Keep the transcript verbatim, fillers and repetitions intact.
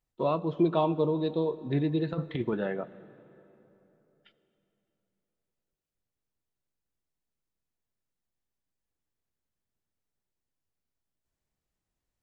तो आप उसमें काम करोगे तो धीरे धीरे सब ठीक हो जाएगा।